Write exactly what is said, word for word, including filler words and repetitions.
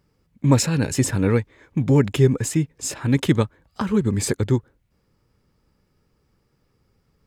ꯃꯁꯥꯟꯅ ꯑꯁꯤ ꯁꯥꯟꯅꯔꯣꯏ꯫ ꯕꯣꯔꯗ ꯒꯦꯝ ꯑꯁꯤ ꯁꯥꯟꯅꯈꯤꯕ ꯑꯔꯣꯏꯕ ꯃꯤꯁꯛ ꯑꯗꯨ